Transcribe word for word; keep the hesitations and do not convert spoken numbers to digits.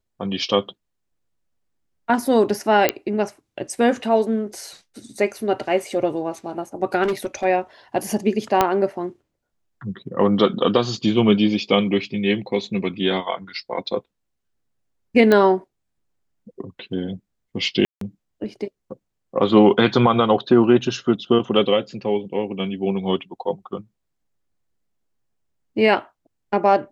an die Stadt. Ach so, das war irgendwas, zwölftausendsechshundertdreißig oder sowas war das, aber gar nicht so teuer. Also es hat wirklich da angefangen. Okay. Und da- das ist die Summe, die sich dann durch die Nebenkosten über die Jahre angespart hat. Genau, Okay, verstehe. richtig. Also hätte man dann auch theoretisch für zwölftausend oder dreizehntausend Euro dann die Wohnung heute bekommen können. Ja, aber